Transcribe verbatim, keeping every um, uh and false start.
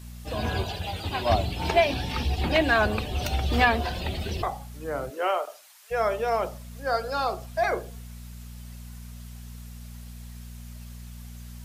Hey, Renan. Yeah. Yeah, yeah. Yeah, yeah. Yeah, yeah. Oh.